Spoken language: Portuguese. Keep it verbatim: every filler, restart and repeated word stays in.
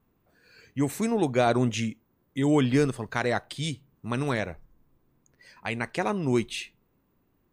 E eu fui num lugar onde eu olhando, falando, cara, é aqui, mas não era. Aí naquela noite,